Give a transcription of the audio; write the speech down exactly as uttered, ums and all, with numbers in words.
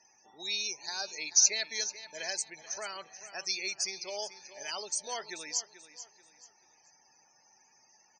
We have a champion that has been crowned at the eighteenth hole, and Alex Margulies